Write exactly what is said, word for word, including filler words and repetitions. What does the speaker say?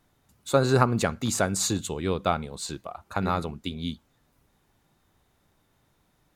算是他们讲第三次左右的大牛市吧，看他怎么定义。